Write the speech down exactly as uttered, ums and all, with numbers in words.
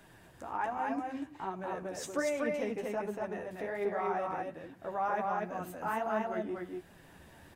the island, um, and in the spring you take a seven minute ferry ride and arrive on this island where you